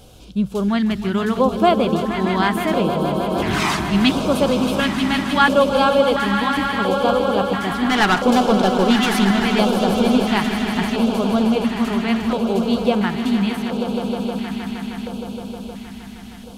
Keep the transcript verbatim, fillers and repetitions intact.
informó el meteorólogo Federico Acevedo. En México se registró el primer cuadro grave de trombosis provocado por la aplicación de la vacuna contra COVID diecinueve de AstraZeneca. Así lo informó el médico Roberto Ovilla Martínez.